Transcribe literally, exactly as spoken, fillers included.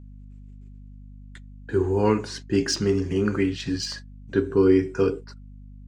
The world speaks many languages, the boy thought.